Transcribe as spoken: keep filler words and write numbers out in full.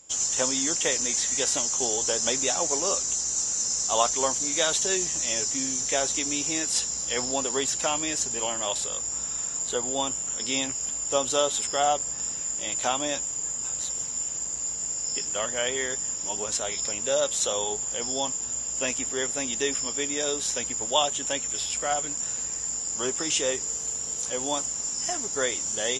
Tell me your techniques if you got something cool that maybe I overlooked. I like to learn from you guys too, and if you guys give me hints, everyone that reads the comments, they learn also. So everyone, again, thumbs up, subscribe, and comment. It's getting dark out here. I'm going to go inside and get cleaned up. So everyone, thank you for everything you do for my videos. Thank you for watching. Thank you for subscribing. Really appreciate it. Everyone, have a great day.